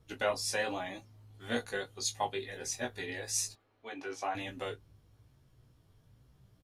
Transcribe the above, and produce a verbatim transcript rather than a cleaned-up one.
About sailing, Vickert was probably at his happiest when designing a boat.